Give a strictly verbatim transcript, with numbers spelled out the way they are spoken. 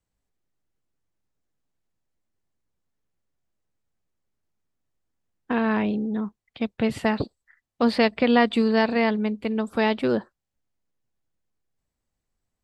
Ay, no, qué pesar. O sea que la ayuda realmente no fue ayuda.